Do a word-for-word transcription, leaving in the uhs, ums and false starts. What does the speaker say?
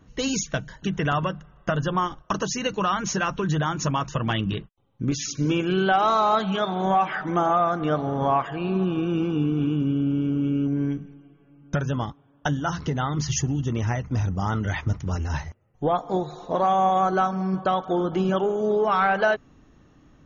तेईस तक की तिलावत, तर्जमा और तफसीर कुरान सिरातुल जिनान समात फरमाएंगे। बिस्मिल्लाहिर्रहमानिर्रहीम। तर्जमा, अल्लाह के नाम से शुरू जो निहायत मेहरबान रहमत वाला है। व उखरा लम तक़दीरू अलैहि,